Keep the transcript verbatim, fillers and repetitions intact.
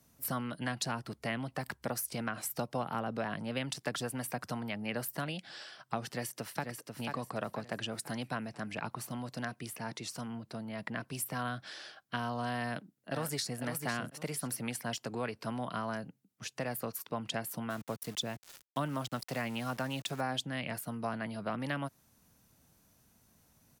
som načala tú tému, tak proste ma stopol, alebo ja neviem čo, takže sme sa k tomu nejak nedostali a už teraz to fakt to niekoľko fakt, rokov, takže už sa nepamätám, že ako som mu to napísala, či som mu to nejak napísala, ale rozišli sme sa, vtedy som si myslela, že to kvôli tomu, ale už teraz odstupom času mám pocit, že on možno vtedy aj nehľadal niečo vážne, ja som bola na neho veľmi namotná.